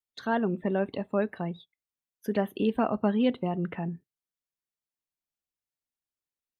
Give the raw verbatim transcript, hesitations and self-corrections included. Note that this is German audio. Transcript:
Strahlung verläuft erfolgreich, sodass Eva operiert werden kann.